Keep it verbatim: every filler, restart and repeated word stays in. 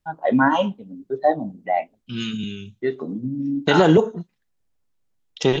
nó thoải mái thì mình cứ thế mà mình đàn, Ừ. chứ cũng Thế là đó. lúc thế